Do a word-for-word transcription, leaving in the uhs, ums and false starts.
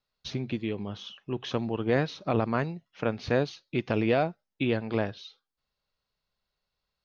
cinc idiomes: luxemburguès, alemany, francès, italià i anglès.